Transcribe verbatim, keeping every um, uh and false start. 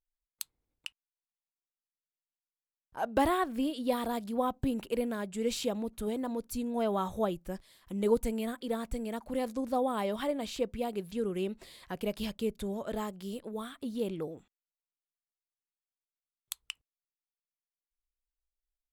Barathi ya rangi wa pink iri na njuire cia mutwe na muting'oe wa white ni guteng'era irateng'era kuria thutha wayo hari na shape ya githiururi akiria kihakitwo rangi wa yellow.